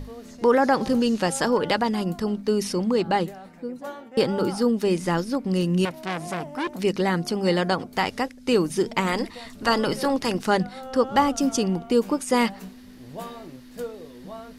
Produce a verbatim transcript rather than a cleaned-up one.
Bộ Lao động Thương binh và Xã hội đã ban hành thông tư số mười bảy hướng dẫn hiện nội dung về giáo dục nghề nghiệp và giải quyết việc làm cho người lao động tại các tiểu dự án và nội dung thành phần thuộc ba chương trình mục tiêu quốc gia